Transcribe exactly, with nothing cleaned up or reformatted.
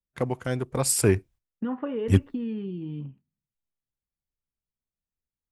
acabou caindo pra C. Não foi ele E que.